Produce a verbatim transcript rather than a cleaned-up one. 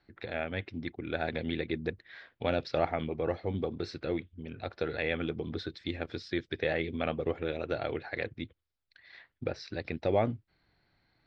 الأماكن دي كلها جميلة جدا. وأنا بصراحة لما بروحهم بنبسط قوي، من أكتر الأيام اللي بنبسط فيها في الصيف بتاعي لما أنا بروح الغردقة أو الحاجات دي. بس لكن طبعا